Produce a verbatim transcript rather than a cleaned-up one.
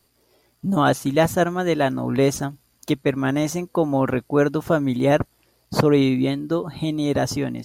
No así las armas de la nobleza, que permanecen como recuerdo familiar, sobreviviendo generaciones.